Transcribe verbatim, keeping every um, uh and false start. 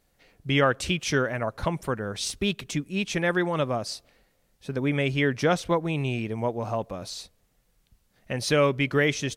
Be our teacher and our comforter. Speak to each and every one of us so that we may hear just what we need and what will help us. And so be gracious